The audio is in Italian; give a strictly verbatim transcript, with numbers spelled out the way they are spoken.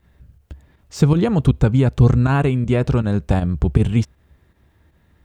Se vogliamo tuttavia tornare indietro nel tempo per ris-